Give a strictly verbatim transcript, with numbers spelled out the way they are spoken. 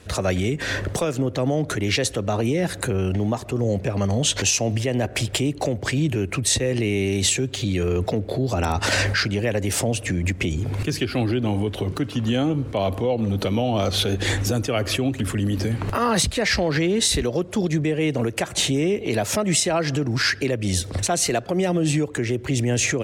travailler. Preuve notamment que les gestes barrières que nous martelons en permanence sont bien appliqués, compris de toutes celles et ceux qui euh, concourent à la, je dirais, à la défense du, du pays. Qu'est-ce qui a changé dans votre quotidien par rapport notamment à ces interactions qu'il faut limiter ? Ah, ce qui a changé, c'est le retour du béret dans le quartier et la fin du serrage de louche et la bise. Ça, c'est la première mesure que j'ai prise, bien sûr.